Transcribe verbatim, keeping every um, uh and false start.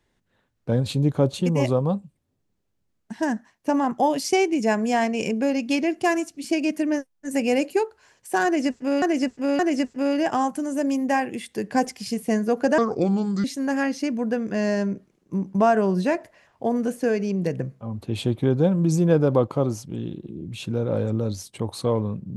Ben şimdi Bir kaçayım o de zaman. ha, tamam, o şey diyeceğim yani, e, böyle gelirken hiçbir şey getirmenize gerek yok. Sadece böyle sadece böyle sadece böyle altınıza minder, işte kaç kişiseniz o kadar. Onun dışında her şey burada e, var olacak. Onu da söyleyeyim dedim. Tamam, teşekkür ederim. Biz yine de bakarız, bir, bir şeyler ayarlarız. Çok sağ olun.